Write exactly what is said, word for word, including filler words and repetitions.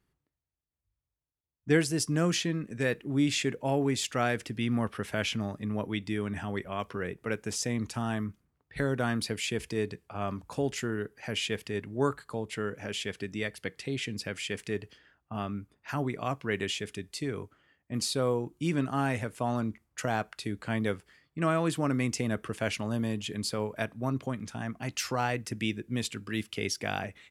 There's this notion that we should always strive to be more professional in what we do and how we operate. But at the same time, paradigms have shifted, um, culture has shifted, work culture has shifted, the expectations have shifted, um, how we operate has shifted too. And so even I have fallen trap to kind of, you know, I always want to maintain a professional image. And so at one point in time, I tried to be the Mister Briefcase guy.